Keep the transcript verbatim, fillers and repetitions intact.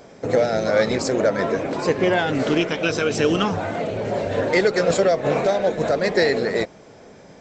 Que van a venir seguramente. ¿Se esperan turistas clase B C uno? Es lo que nosotros apuntamos justamente. El, el